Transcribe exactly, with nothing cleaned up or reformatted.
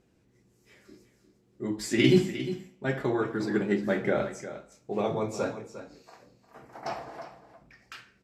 Oopsie. My coworkers are going to hate my guts. Hold on one second.